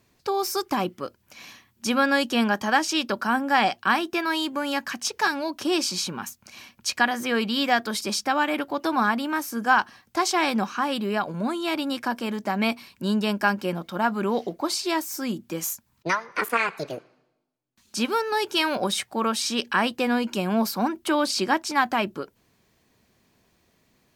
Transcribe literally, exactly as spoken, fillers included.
通すタイプ。自分の意見が正しいと考え、相手の言い分や価値観を軽視します。力強いリーダーとして慕われることもありますが、他者への配慮や思いやりに欠けるため、人間関係のトラブルを起こしやすいです。ノンアサーティブ。自分の意見を押し殺し、相手の意見を尊重しがちなタイプ。